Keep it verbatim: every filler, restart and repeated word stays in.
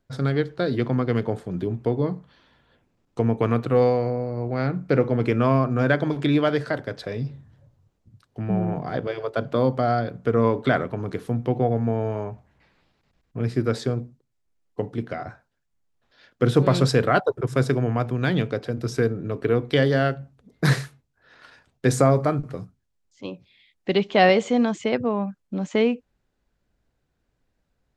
zona abierta y yo como que me confundí un poco, como con otro weón, pero como que no, no era como que le iba a dejar, ¿cachai? Como, ay, voy a botar todo para... Pero claro, como que fue un poco como una situación complicada. Pero eso pasó Mm, hace rato, pero fue hace como más de un año, ¿cachai? Entonces no creo que haya pesado tanto. sí. Pero es que a veces, no sé, po, no sé